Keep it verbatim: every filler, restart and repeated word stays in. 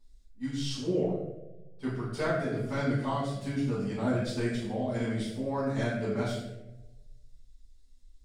You swore to protect and defend the Constitution of the United States from all enemies, foreign and domestic.